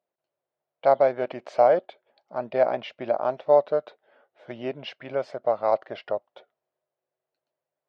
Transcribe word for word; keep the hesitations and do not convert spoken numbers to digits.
Dabei wird die Zeit, an der ein Spieler antwortet, für jeden Spieler separat gestoppt.